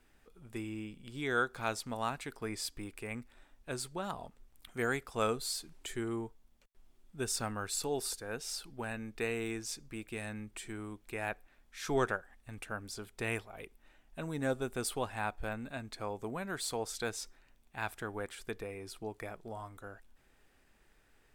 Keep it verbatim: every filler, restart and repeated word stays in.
the year, cosmologically speaking, as well. Very close to the summer solstice, when days begin to get shorter in terms of daylight. And we know that this will happen until the winter solstice, after which the days will get longer.